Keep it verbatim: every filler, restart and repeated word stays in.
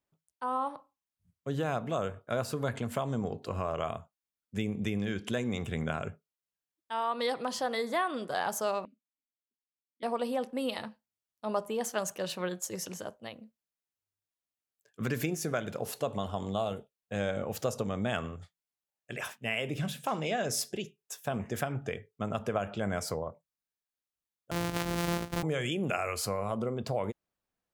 Ja. Och jävlar, jag såg verkligen fram emot att höra din, din utläggning kring det här. Ja, men jag, man känner igen det. Alltså, jag håller helt med om att det är svenskars favoritsysselsättning. För det finns ju väldigt ofta att man hamnar, eh, oftast de är män. Eller nej, det kanske fan är spritt femtio femtio. Men att det verkligen är så. Om jag är in där och så hade de ju tagit